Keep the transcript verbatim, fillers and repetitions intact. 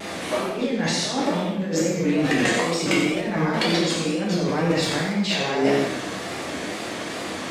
I en açò tenim un desequilibri, com si podria cremar quinze milions del Banc d'Espanya en xavalla.